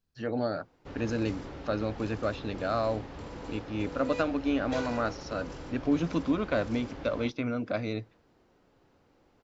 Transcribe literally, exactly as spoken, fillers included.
Seja alguma empresa le- fazer uma coisa que eu acho legal, meio que pra botar um pouquinho a mão na massa, sabe? Depois no futuro, cara, meio que talvez terminando carreira.